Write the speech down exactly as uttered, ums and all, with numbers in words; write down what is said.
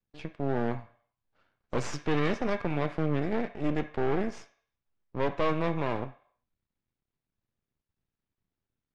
tipo, essa experiência, né, como uma formiga e depois voltar ao normal.